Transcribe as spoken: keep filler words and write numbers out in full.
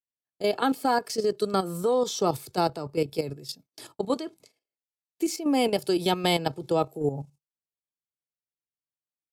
ε, αν θα άξιζε το να δώσω αυτά τα οποία κέρδισα. Οπότε, τι σημαίνει αυτό για μένα που το ακούω?